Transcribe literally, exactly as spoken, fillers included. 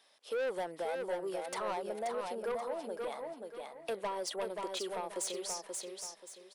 Heal them then while we have time, and then we can go home again, advised one of the chief officers.